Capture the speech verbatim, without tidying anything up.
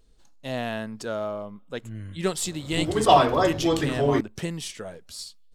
and um, like mm. you don't see the Yankees well, digicam on the pinstripes.